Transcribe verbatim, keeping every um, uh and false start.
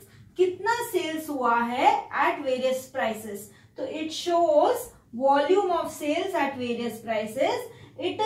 कितना सेल्स हुआ है एट वेरियस प्राइसेस. तो it shows volume of sales at various prices. It